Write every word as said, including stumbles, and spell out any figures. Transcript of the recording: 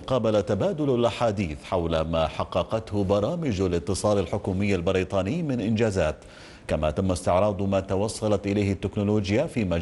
قابل تبادل الأحاديث حول ما حققته برامج الاتصال الحكومي البريطاني من إنجازات، كما تم استعراض ما توصلت إليه التكنولوجيا في مجال